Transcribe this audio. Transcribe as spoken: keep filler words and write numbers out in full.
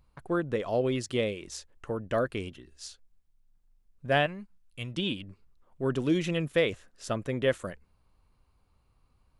Backward they always gaze, toward dark ages. Then, indeed, were delusion and faith something different.